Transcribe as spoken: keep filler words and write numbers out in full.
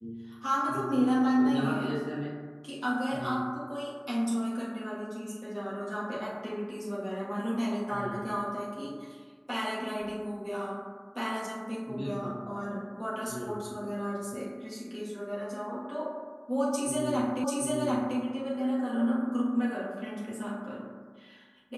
हाँ, मतलब मेरा मानना ये यहाँ पे है जैसे हमें कि अगर जी, आपको कोई एन्जॉय करने वाली चीज़ पे जा रहे हो, जहाँ पे एक्टिविटीज़ वगैरह मान लो नैनीताल में हुँ, क्या होता है कि पैराग्लाइडिंग हो गया, पैरा जंपिंग हो गया बिल्कुल। और वाटर हुँ, स्पोर्ट्स वगैरह जैसे ऋषिकेश वगैरह जाओ, तो वो चीज़ें अगर हुँ, एक्टिविटी वगैरह कर रहे हो ना, वो ग्रुप में करो, फ्रेंड्स के साथ करो।